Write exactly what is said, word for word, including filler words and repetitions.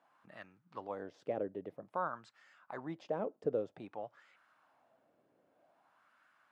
and the lawyers scattered to different firms, I reached out to those people